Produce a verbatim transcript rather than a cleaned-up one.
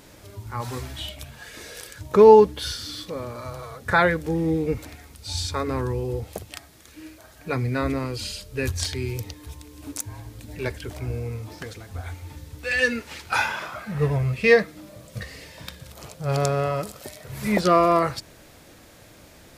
albums. Goat, uh, Caribou, Sonaro, Laminanas, Dead Sea, Electric Moon, things like that. Then go on here. Uh, these are